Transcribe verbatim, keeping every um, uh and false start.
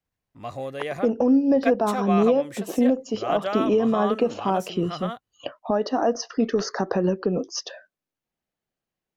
Mahodayah In unmittelbarer Nähe Katchavahamamshasya befindet sich auch die Raja ehemalige Mahan Pfarrkirche, Manasimhaः heute als Friedhofskapelle genutzt.